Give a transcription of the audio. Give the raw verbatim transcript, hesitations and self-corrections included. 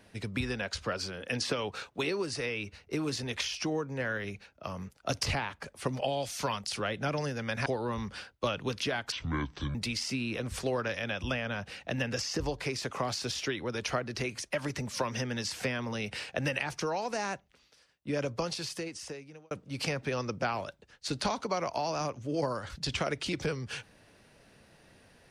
He could be the next president. And so it was a it was an extraordinary um, attack from all fronts, right? Not only the Manhattan courtroom, but with Jack Smith in D C and Florida and Atlanta, and then the civil case across the street where they tried to take everything from him and his family. And then after all that, you had a bunch of states say, you know what, you can't be on the ballot. So talk about an all-out war to try to keep him